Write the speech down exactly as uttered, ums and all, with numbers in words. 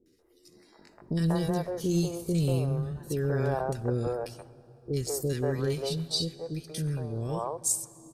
Another key theme throughout the book is the relationship between Waltz